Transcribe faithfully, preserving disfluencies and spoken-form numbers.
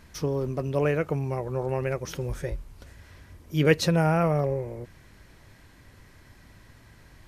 en bandolera, com normalment acostumo a fer. I vaig anar al